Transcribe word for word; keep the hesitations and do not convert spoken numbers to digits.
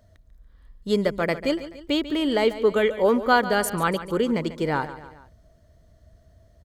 இந்த படத்தில் பீப்ளி லைவ் புகழ் ஓம்கார் தாஸ் மாணிக்புரி நடிக்கிறார்.